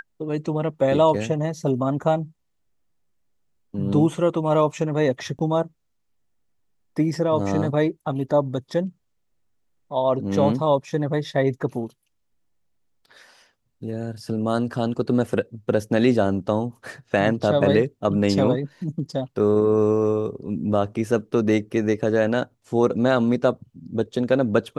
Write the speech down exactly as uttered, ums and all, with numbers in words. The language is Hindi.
तो भाई तुम्हारा पहला ठीक है। ऑप्शन है सलमान खान। हम्म। दूसरा तुम्हारा ऑप्शन है भाई अक्षय कुमार। तीसरा ऑप्शन है हाँ। भाई अमिताभ बच्चन। और हम्म। चौथा ऑप्शन है भाई शाहिद कपूर। यार सलमान खान को तो मैं पर्सनली जानता हूँ। फैन था अच्छा भाई। पहले, अब नहीं अच्छा हूँ। भाई। अच्छा। तो बाकी सब तो देख के देखा जाए ना, फोर मैं अमिताभ बच्चन का ना बचपन